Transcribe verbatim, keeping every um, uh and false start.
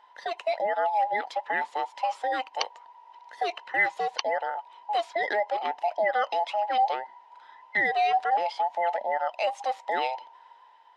Click the order you want to process to select it. Click Process Order. This will open up the order entry window. All the information for the order is displayed.